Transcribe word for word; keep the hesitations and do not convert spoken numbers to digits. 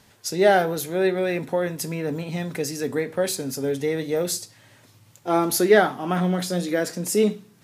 So yeah, it was really, really important to me to meet him because he's a great person. So there's David Yost. Um, so yeah, on my homework assignments, you guys can see